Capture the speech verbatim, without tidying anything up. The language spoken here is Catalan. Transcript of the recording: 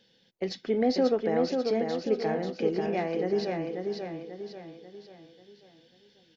Els primers els europeus ja explicaven que l'illa era dissenyada.